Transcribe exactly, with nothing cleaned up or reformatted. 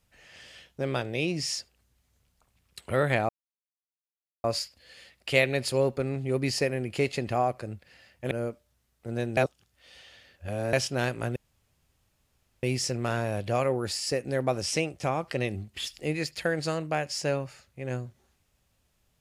Then my niece, her house, cabinets open. You'll be sitting in the kitchen talking, and uh, and then uh, last night my niece and my daughter were sitting there by the sink talking, and it just turns on by itself, you know.